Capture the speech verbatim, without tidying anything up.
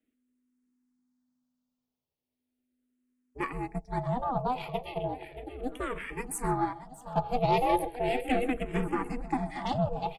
نطلع أنا وضيح نطلع رحلات سوا. فبتبقى ليها ذكريات جميلة جدا مع بنت كانت حلوة.